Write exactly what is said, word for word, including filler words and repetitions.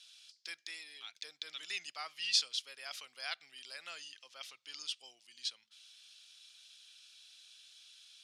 Den, det, Nej, den, den, den vil egentlig bare vise os, hvad det er for en verden, vi lander i, og hvad for et billedsprog vi ligesom